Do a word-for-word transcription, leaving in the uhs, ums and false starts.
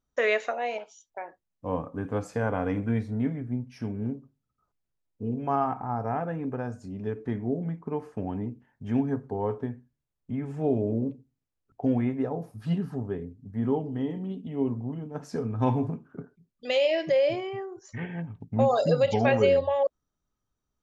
Eu ia falar essa, tá? Ó, letra C, arara. Em dois mil e vinte e um, uma arara em Brasília pegou o microfone de um repórter e voou com ele ao vivo, velho. Virou meme e orgulho nacional. Meu Deus! Ó, Muito eu vou te bom, fazer velho. uma.